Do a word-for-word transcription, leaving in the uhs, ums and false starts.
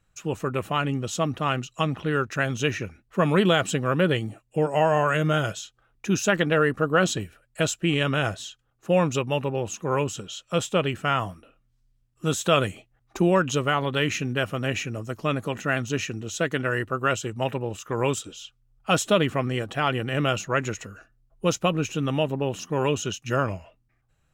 for defining the sometimes unclear transition from relapsing remitting, or R R M S, to secondary progressive, S P M S, forms of multiple sclerosis, a study found. The study, towards a validation definition of the clinical transition to secondary progressive multiple sclerosis, a study from the Italian M S Register, was published in the Multiple Sclerosis Journal.